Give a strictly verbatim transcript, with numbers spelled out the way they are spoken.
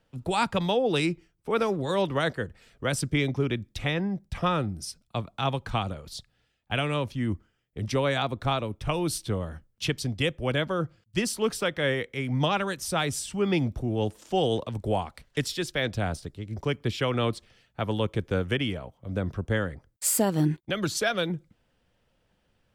guacamole for the world record. Recipe included ten tons of avocados. I don't know if you enjoy avocado toast or chips and dip, whatever. This looks like a, a moderate-sized swimming pool full of guac. It's just fantastic. You can click the show notes, have a look at the video of them preparing. Seven. Number seven.